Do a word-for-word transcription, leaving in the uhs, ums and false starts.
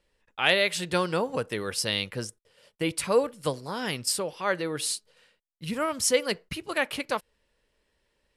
I actually don't know what they were saying because they towed the line so hard. They were, you know what I'm saying? Like, people got kicked off.